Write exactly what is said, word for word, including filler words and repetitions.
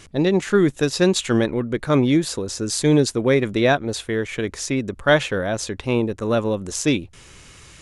And in truth, this instrument would become useless as soon as the weight of the atmosphere should exceed the pressure ascertained at the level of the sea.